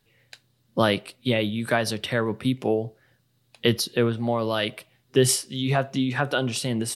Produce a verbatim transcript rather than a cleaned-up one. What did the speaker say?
like, yeah, you guys are terrible people. It's it was more like this. You have to you have to understand this